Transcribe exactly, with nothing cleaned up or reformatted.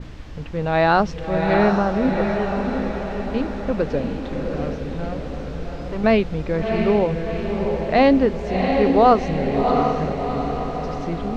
Und when I asked for her money before, it was only two thousand pounds. They made me go to law, and it seemed there was no way to settle.